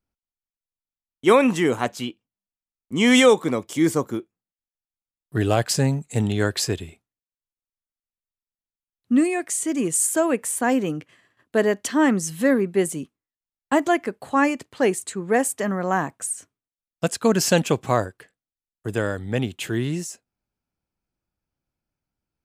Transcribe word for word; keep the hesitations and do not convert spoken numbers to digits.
よんじゅうはち. ニューヨークの休息 Relaxing in New York City. New York City is so exciting, but at times very busy. I'd like a quiet place to rest and relax. Let's go to Central Park, where there are many trees